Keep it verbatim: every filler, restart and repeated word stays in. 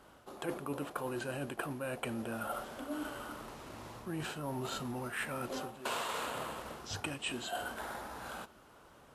technical difficulties, I had to come back and uh, refilm some more shots of the sketches.